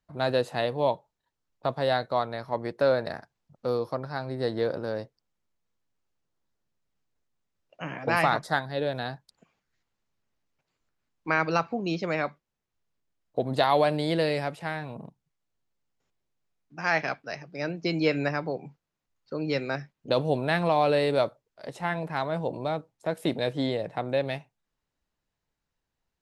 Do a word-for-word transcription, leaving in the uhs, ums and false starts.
น่าจะใช้พวกทรัพยากรในคอมพิวเตอร์เนี่ยเออค่อนข้างที่จะเยอะเลยอ่าผมได้คฝารับกช่างให้ด้วยนะมารับพรุ่งนี้ใช่ไหมครับผมจะเอาวันนี้เลยครับช่างได้ครับได้ครับงั้นเย็นเย็นนะครับผมช่วงเย็นนะเดี๋ยวผมนั่งรอเลยแบบช่างทำให้ผมว่าสักสิบนาทีเนี่ยทำได้ไหม